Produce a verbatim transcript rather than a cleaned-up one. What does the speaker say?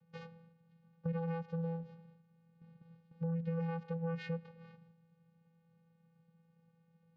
We don't have to move. We do have to worship.